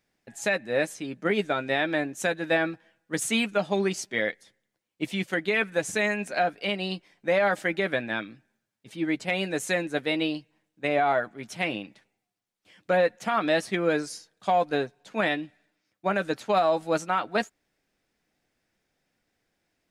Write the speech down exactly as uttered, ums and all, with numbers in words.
had said this, he breathed on them and said to them, "Receive the Holy Spirit. If you forgive the sins of any, they are forgiven them. If you retain the sins of any, they are retained." But Thomas, who was called the twin, one of the twelve, was not with them.